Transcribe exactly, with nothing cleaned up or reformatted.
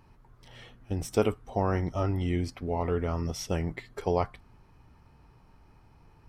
Instead of pouring unused water down the sink, collect